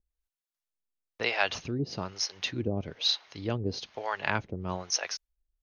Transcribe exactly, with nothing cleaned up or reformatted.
They had three sons and two daughters, the youngest born after Malin's exile.